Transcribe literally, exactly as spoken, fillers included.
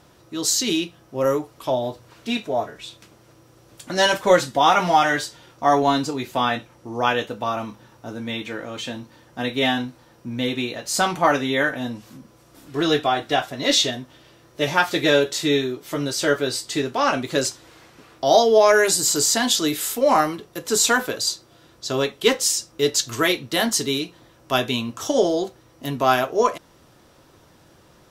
you'll see what are called deep waters. And then, of course, bottom waters are ones that we find right at the bottom of the major ocean. And again, maybe at some part of the year, and really by definition, they have to go to from the surface to the bottom, because all waters is essentially formed at the surface. So it gets its great density by being cold and by oil.